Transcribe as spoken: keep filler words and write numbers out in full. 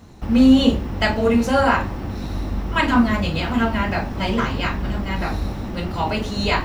มีแต่โปรดิวเซอร์อ่ะมันทำงานอย่างเงี้ยมันทำงานแบบไหลๆอ่ะมันทำงานแบบเหมือนขอไปทีอ่ะ